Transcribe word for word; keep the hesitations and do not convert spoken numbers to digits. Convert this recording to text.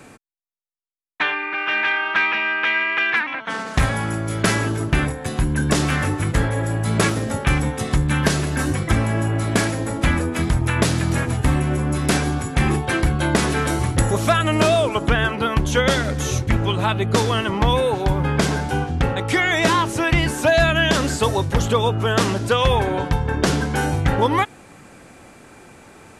To go anymore, and curiosity set in, so we pushed open the door. Well,